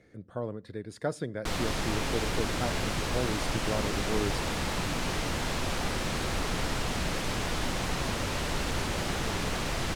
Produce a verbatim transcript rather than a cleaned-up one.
in Parliament today discussing that T S B report of course passionate always speak louder than words.